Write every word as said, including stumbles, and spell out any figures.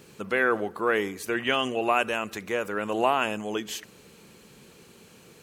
The bear will graze, their young will lie down together, and the lion will eat